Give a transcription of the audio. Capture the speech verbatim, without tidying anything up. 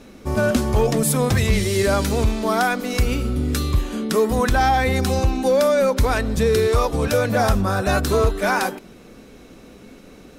Okusubilira mu mwami nobulayi mu mwoyo kwanje okulonda malako kake